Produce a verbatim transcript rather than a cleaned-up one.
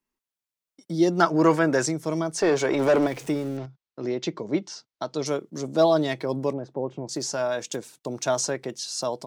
jedna úroveň dezinformácie, že Ivermectin lieči COVID a to, že, že veľa nejaké odborné spoločnosti sa ešte v tom čase, keď sa o tom